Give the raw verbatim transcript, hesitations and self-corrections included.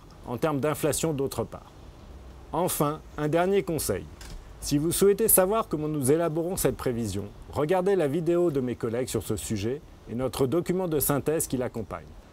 en termes d'inflation d'autre part. Enfin, un dernier conseil. Si vous souhaitez savoir comment nous élaborons cette prévision, regardez la vidéo de mes collègues sur ce sujet et notre document de synthèse qui l'accompagne.